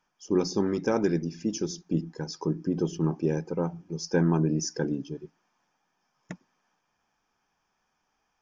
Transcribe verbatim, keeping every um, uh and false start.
Sulla sommità dell'edificio spicca, scolpito su una pietra, lo stemma degli Scaligeri.